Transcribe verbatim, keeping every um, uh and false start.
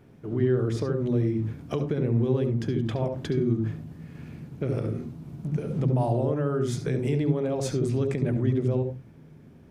We are certainly open and willing to talk to uh, the, the mall owners and anyone else who is looking at redevelopment